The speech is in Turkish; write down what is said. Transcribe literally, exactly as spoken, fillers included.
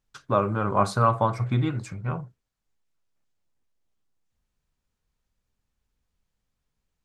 Çıktılar bilmiyorum. Arsenal falan çok iyi değildi çünkü ama.